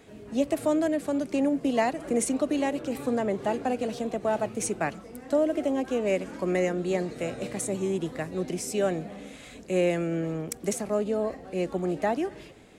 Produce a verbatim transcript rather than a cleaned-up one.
Y este fondo en el fondo tiene un pilar, tiene cinco pilares que es fundamental para que la gente pueda participar. Todo lo que tenga que ver con medio ambiente, escasez hídrica, nutrición, eh, desarrollo eh, comunitario,